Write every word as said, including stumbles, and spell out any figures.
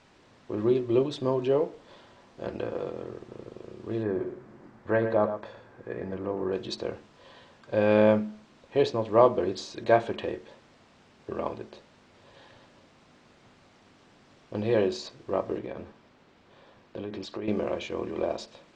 with real blues mojo, and uh, really break up in the lower register. Uh, here's not rubber, it's gaffer tape around it. And here is rubber again, the little screamer I showed you last.